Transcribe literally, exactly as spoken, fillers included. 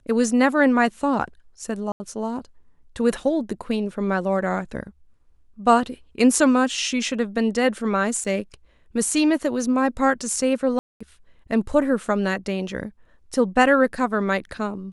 "It was never in my thought," said Launcelot, "to withhold the queen from my lord Arthur. But, insomuch she should have been dead for my sake, meseemeth it was my part to save her life, and put her from that danger, till better recover might come.